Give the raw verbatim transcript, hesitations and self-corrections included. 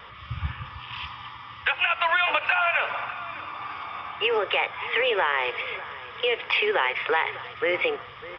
That's not the real Madonna! You will get three lives. You have two lives left, losing